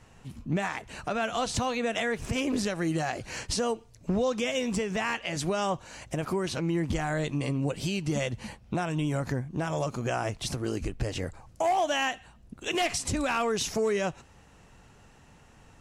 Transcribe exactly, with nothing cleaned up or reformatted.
Matt, about us talking about Eric Thames every day. So we'll get into that as well. And, of course, Amir Garrett and, and what he did. Not a New Yorker, not a local guy, just a really good pitcher. All that next two hours for you.